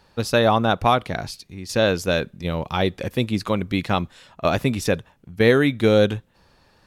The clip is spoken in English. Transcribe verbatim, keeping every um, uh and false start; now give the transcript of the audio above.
to say on that podcast, he says that, you know, I, I think he's going to become, uh, I think he said, very good